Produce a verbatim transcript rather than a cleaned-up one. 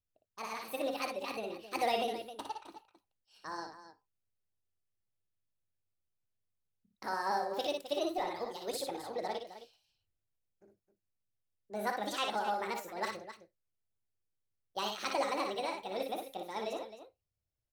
انا انا حسيت ان في حد في حد من حد قريب مني. اه اه اه وفكره فكره ان انت تبقى مرعوب، يعني وشه كان مرعوب لدرجه. بالظبط مفيش حاجه، هو هو مع نفسه، هو لوحده. يعني حتى اللي عملها قبل كده كان ويل سميث، كان في ايام ليجند.